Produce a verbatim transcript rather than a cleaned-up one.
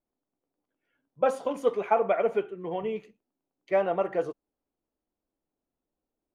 بس خلصت الحرب عرفت انه هونيك كان مركز